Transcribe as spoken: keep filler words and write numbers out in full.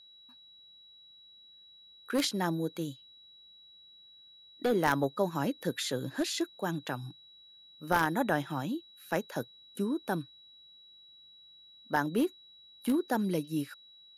Krishnamurti: Đây là một câu hỏi thực sự hết sức quan trọng, và nó đòi hỏi phải thật chú tâm. Bạn biết chú tâm là gì không?